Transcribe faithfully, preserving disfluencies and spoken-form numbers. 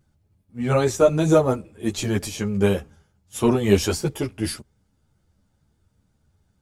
Yunanistan ne zaman iç iletişimde sorun yaşasa Türk düşmanı